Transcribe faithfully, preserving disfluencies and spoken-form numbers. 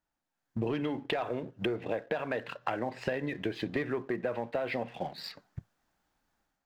Bruno Caron devrait permettre à l'enseigne de se développer davantage en France.